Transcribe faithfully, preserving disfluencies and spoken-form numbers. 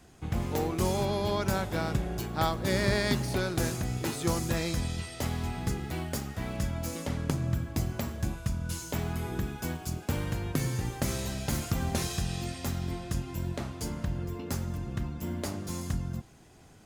Oh Lord our God, how excellent is your name.